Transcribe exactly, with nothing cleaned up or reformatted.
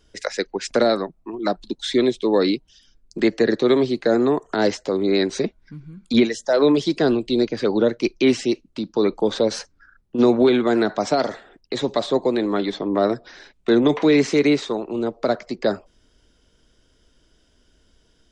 está secuestrado, ¿no? La abducción estuvo ahí, de territorio mexicano a estadounidense, uh-huh. y el Estado mexicano tiene que asegurar que ese tipo de cosas no vuelvan a pasar. Eso pasó con el Mayo Zambada, pero no puede ser eso una práctica